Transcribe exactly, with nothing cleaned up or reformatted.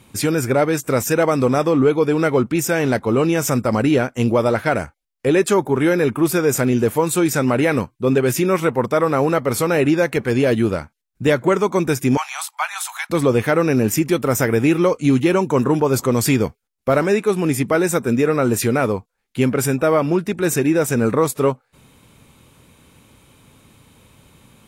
lesiones graves tras ser abandonado luego de una golpiza en la colonia Santa María, en Guadalajara. El hecho ocurrió en el cruce de San Ildefonso y San Mariano, donde vecinos reportaron a una persona herida que pedía ayuda. De acuerdo con testimonios, varios sujetos lo dejaron en el sitio tras agredirlo y huyeron con rumbo desconocido. Paramédicos municipales atendieron al lesionado, quien presentaba múltiples heridas en el rostro